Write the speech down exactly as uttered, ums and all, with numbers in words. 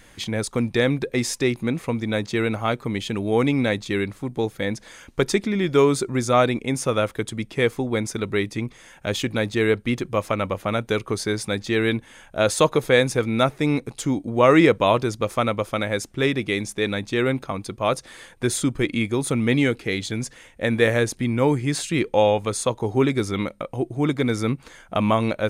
has condemned a statement from the Nigerian High Commission warning Nigerian football fans, particularly those residing in South Africa, to be careful when celebrating uh, should Nigeria beat Bafana Bafana. Terko says Nigerian uh, soccer fans have nothing to worry about, as Bafana Bafana has played against their Nigerian counterparts, the Super Eagles, on many occasions, and there has been no history of uh, soccer hooliganism, uh, hooliganism among uh,